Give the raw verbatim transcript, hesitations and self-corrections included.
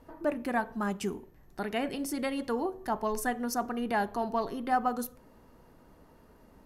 bergerak maju. Terkait insiden itu, Kapolsek Nusa Penida Kompol Ida Bagus